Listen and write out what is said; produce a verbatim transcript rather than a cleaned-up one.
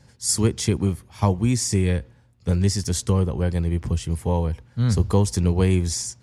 switch it with how we see it, then this is the story that we're going to be pushing forward. Mm. So Ghost in the Waves